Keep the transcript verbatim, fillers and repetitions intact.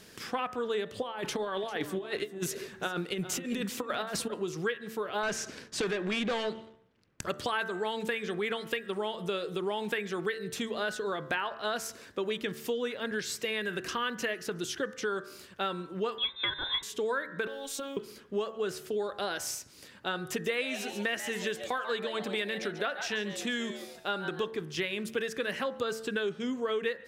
properly apply to our life, what is um, intended for us, what was written for us, so that we don't apply the wrong things, or we don't think the wrong the, the wrong things are written to us or about us, but we can fully understand in the context of the Scripture um, what was historic, but also what was for us. Um, today's message is partly going to be an introduction to um, the book of James, but it's going to help us to know who wrote it,